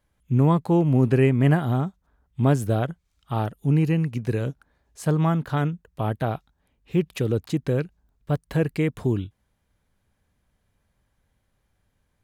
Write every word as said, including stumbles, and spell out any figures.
ᱱᱚᱣᱟ ᱠᱚ ᱢᱩᱫᱽᱨᱮ ᱢᱮᱱᱟᱜᱼᱟ 'ᱢᱟᱡᱫᱟᱨ' ᱟᱨ ᱩᱱᱤᱨᱮᱱ ᱜᱤᱫᱽᱨᱟᱹ ᱥᱚᱞᱢᱚᱱ ᱠᱷᱟᱱ ᱯᱟᱴᱷ ᱟᱜ ᱦᱤᱴ ᱪᱚᱞᱚᱛ ᱪᱤᱛᱟᱹᱨ 'ᱯᱚᱛᱛᱷᱚᱨ ᱠᱮ ᱯᱷᱩᱞ' ᱾